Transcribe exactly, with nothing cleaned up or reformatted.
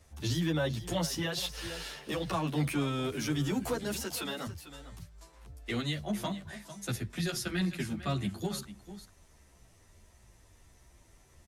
j v mag point c h et on parle donc euh, jeux vidéo. Quoi de neuf cette semaine? Et on y est enfin. Ça fait plusieurs semaines que je vous parle des grosses